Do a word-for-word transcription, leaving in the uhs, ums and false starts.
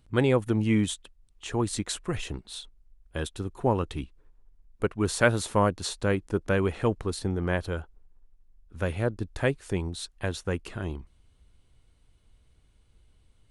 Many of them used choice expressions as to the quality, but were satisfied to state that they were helpless in the matter. They had to take things as they came.